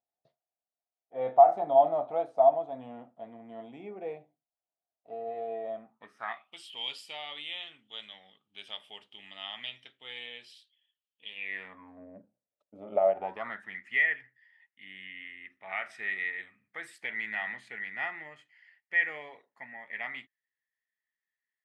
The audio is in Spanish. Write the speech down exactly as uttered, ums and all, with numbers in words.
Eh, parce, no, nosotros estábamos en, u- en Unión Libre. Eh, está, pues todo está bien. Bueno, desafortunadamente, pues, eh, la verdad ya me fui infiel. Y, parce, pues terminamos, terminamos. Pero como era mi